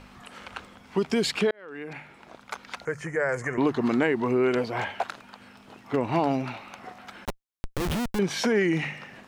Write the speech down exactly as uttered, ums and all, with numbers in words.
with this carrier. Let you guys get a look at my neighborhood as I go home. As you can see,